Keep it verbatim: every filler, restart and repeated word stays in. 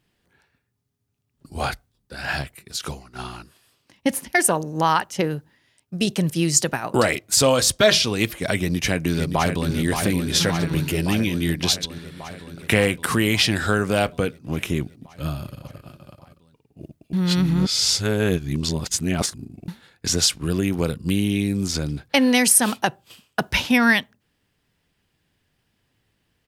What the heck is going on? It's there's a lot to be confused about. Right. So especially if, again, you try to do the Bible in your thing and you start at the beginning and you're just, okay, creation, heard of that, but okay, uh, mm-hmm. is this really what it means? And and there's some uh, apparent